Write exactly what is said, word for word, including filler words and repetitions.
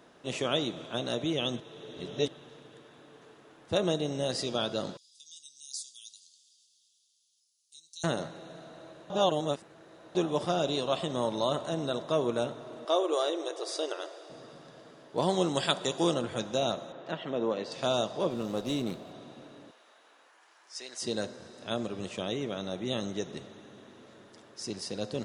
شعيب عن أبي عن فمن الناس بعدهم دار البخاري رحمه الله أن القول قول أئمة الصنعة وهم المحققون الحذاق أحمد وإسحاق وابن المديني سلسلة عمرو بن شعيب عن أبي عن جده سلسلة